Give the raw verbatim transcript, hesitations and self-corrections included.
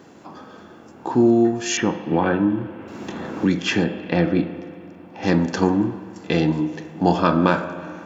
Khoo Seok Wan, Richard Eric Holttum and Mohamed